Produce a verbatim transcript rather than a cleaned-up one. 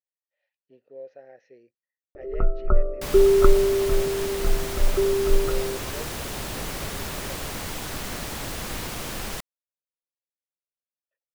y cosas así. Allá en Chile tienen...